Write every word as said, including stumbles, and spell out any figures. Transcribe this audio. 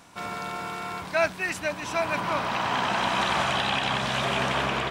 Καθίστε μισό λεπτό.